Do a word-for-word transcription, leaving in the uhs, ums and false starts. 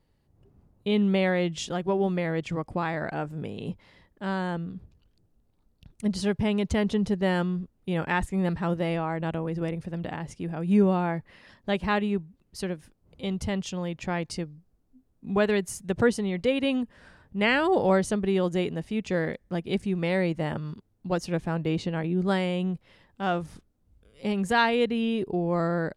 in marriage, like what will marriage require of me? Um, and just sort of paying attention to them, you know, asking them how they are, not always waiting for them to ask you how you are. Like, how do you sort of intentionally try to, whether it's the person you're dating now or somebody you'll date in the future, like if you marry them, what sort of foundation are you laying of anxiety or